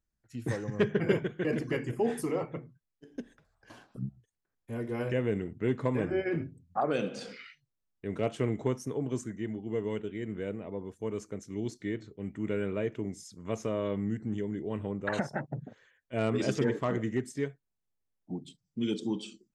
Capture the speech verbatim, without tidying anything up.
FIFA, Junge. Betty, Betty Fuchs, oder? Ja, geil. Kevin, willkommen. Kevin. Abend. Wir haben gerade schon einen kurzen Umriss gegeben, worüber wir heute reden werden, aber bevor das Ganze losgeht und du deine Leitungswassermythen hier um die Ohren hauen darfst, ähm, erstmal die Frage, wie geht's dir? Gut, mir geht's gut.